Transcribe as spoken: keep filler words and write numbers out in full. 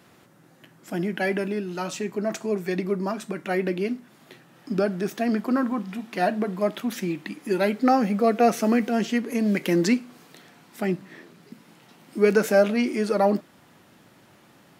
Fine, he tried early. Last year he could not score very good marks, but tried again. But this time he could not go through C A T, but got through C E T. Right now he got a summer internship in McKinsey. Fine, where the salary is around